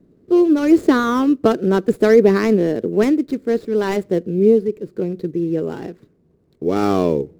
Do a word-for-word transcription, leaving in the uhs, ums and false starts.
Cool know your sound, but not the story behind it. When did you first realize that music is going to be your life? Wow.